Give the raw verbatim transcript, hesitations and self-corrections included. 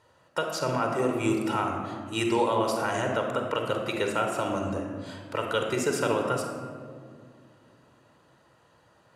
तत्समाधि और व्युत्थान ये दो अवस्थाएं हैं, तब तक प्रकृति के साथ संबंध है। प्रकृति से सर्वथा